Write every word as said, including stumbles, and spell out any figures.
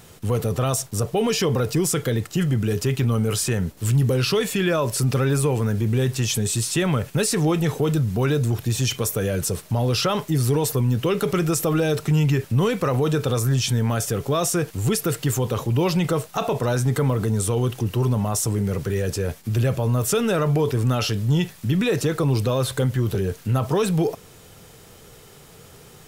В этот раз за помощью обратился коллектив библиотеки номер семь. В небольшой филиал централизованной библиотечной системы на сегодня ходит более двух тысяч постояльцев. Малышам и взрослым не только предоставляют книги, но и проводят различные мастер-классы, выставки фотохудожников, а по праздникам организовывают культурно-массовые мероприятия. Для полноценной работы в наши дни библиотека нуждалась в компьютере. На просьбу